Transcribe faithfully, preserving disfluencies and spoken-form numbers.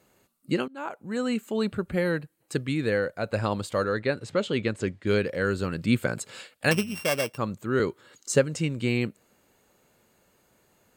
you know, not really fully prepared to be there at the helm of starter again, especially against a good Arizona defense. And I think you saw that come through. seventeen game